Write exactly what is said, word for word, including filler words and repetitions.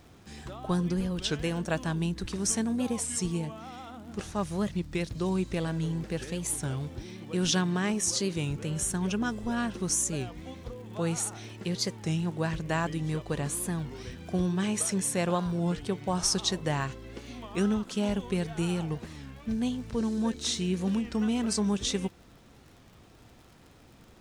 Quando eu te dei um tratamento que você não merecia, por favor, me perdoe pela minha imperfeição. Eu jamais tive a intenção de magoar você, pois eu te tenho guardado em meu coração com o mais sincero amor que eu posso te dar. Eu não quero perdê-lo, nem por um motivo, muito menos um motivo